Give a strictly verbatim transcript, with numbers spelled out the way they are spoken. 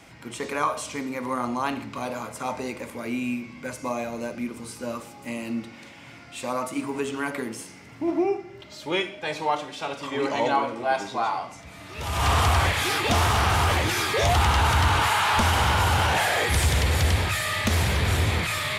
Go check it out. It's streaming everywhere online. You can buy it at Hot Topic, F Y E, Best Buy, all that beautiful stuff. And shout out to Equal Vision Records. Woohoo! Sweet. Thanks for watching Vishana T V. We're hanging out with Glass Clouds.